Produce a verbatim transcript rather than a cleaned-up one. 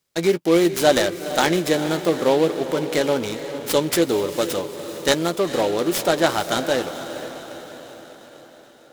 मागीर पळयत जाल्यार तांणी जेन्ना तो ड्रॉवर ओपन केलो न्ही चमचे दवरपाचो, तेन्ना तो ड्रॉवरूच ताच्या हातांत आयलो.